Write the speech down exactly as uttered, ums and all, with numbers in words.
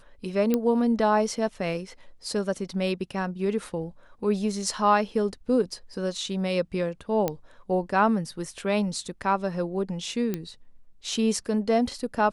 If any woman dyes her face so that it may become beautiful, or uses high-heeled boots so that she may appear tall, or garments with trains to cover her wooden shoes, she is condemned to captive